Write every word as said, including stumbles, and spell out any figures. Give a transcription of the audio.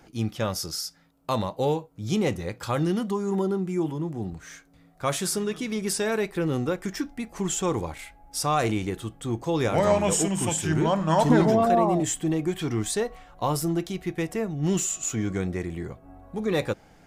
İmkansız. Ama o yine de karnını doyurmanın bir yolunu bulmuş. Karşısındaki bilgisayar ekranında küçük bir kursör var. Sağ eliyle tuttuğu kol yardımıyla o kursörü turuncu karenin üstüne götürürse ağzındaki pipete muz suyu gönderiliyor. Bugüne kadar